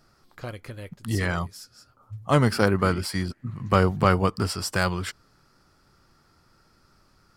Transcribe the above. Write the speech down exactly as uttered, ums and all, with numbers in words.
kind of connected yeah. series. I'm excited by the season, by by what this established.